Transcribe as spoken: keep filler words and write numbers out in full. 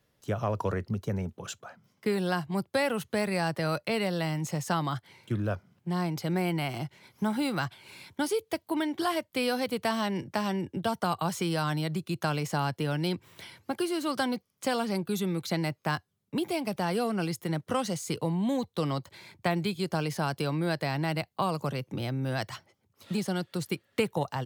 ja algoritmit ja niin poispäin. Kyllä, mutta perusperiaate on edelleen se sama. Kyllä. Näin se menee. No hyvä. No sitten kun me nyt lähdettiin jo heti tähän, tähän data-asiaan ja digitalisaatioon, niin mä kysyn sulta nyt sellaisen kysymyksen, että mitenkä tämä journalistinen prosessi on muuttunut tämän digitalisaation myötä ja näiden algoritmien myötä? Niin sanottusti tekoäly.